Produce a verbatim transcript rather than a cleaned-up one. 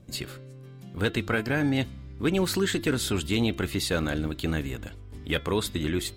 В этой программе вы не услышите рассуждений профессионального киноведа. Я просто делюсь